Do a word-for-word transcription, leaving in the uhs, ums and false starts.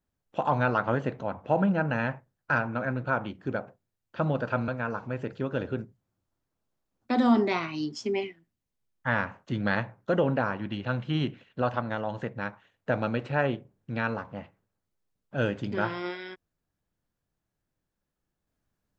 เพราะเอางานหลักเขาให้เสร็จก่อนเพราะไม่งั้นนะอ่าน้องแอมนึกภาพดิคือแบบถ้าโมวแต่ทำงานหลักไม่เสร็จคิดว่าเกิดอะไรขึ้น ก็โดนด่าอีกใช่ไหมคะอ่าจริงไหมก็โดนด่าอยู่ดีทั้งที่เราทำงานรองเสร็จนะแต่มันไม่ใช่งานหลักไงเออจริงอ่ปะา